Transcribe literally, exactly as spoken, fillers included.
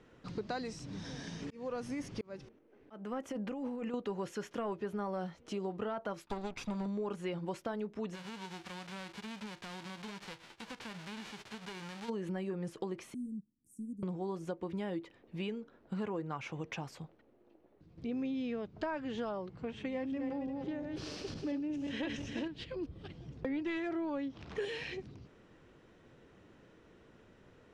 Пытались его разыскивать. двадцять другого лютого сестра упізнала тіло брата в столичному морзі. В останню путь з Львова проводжають рідні та однодумці. І хоча більшість людей не були знайомі з Олексієм, всі в один голос запевняють, він – герой нашого часу. І мені його так жалко, що я не можу. Мене серце тримає. Він герой.